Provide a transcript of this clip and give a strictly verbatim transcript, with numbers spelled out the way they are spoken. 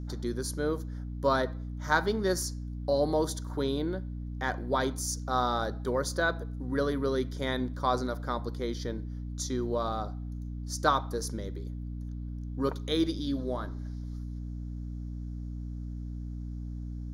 to do this move, but having this almost queen at white's uh, doorstep really, really can cause enough complication to uh, stop this maybe. Rook A to E one.